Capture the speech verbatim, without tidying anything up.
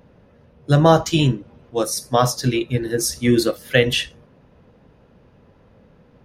Lamartine was masterly in his use of French.